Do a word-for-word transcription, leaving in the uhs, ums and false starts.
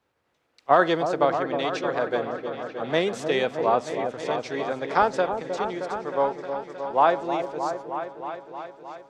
Arguments about human nature have been a mainstay of philosophy for centuries, and the concept continues to provoke lively